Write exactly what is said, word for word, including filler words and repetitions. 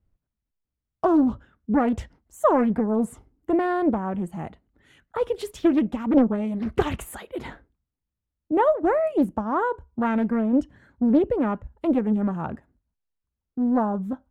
Oh, right. Sorry, girls. The man bowed his head. I could just hear you gabbing away and got excited. No worries, Bob, Lana grinned, leaping up and giving him a hug. Love